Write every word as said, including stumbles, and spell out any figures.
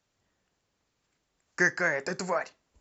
какая ты тварь